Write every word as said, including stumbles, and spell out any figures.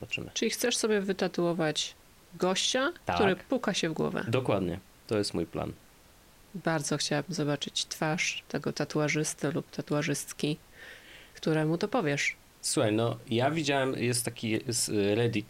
Zobaczymy. Czyli chcesz sobie wytatuować gościa, tak, który puka się w głowę. Dokładnie. To jest mój plan. Bardzo chciałabym zobaczyć twarz tego tatuażysty lub tatuażystki, któremu to powiesz. Słuchaj, no ja widziałem, jest taki jest Reddit,